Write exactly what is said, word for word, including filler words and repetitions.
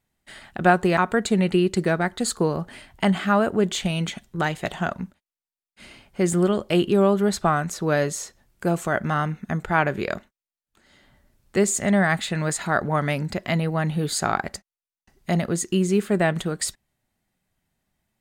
about the opportunity to go back to school and how it would change life at home. His little eight-year-old response was, "Go for it, Mom. I'm proud of you." This interaction was heartwarming to anyone who saw it, and it was easy for them to expect.